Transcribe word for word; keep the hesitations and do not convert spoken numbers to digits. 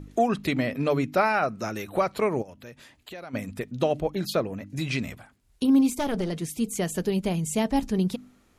ultime novità dalle quattro ruote, chiaramente dopo il Salone di Ginevra. Il Ministero della Giustizia statunitense ha aperto un'inchiesta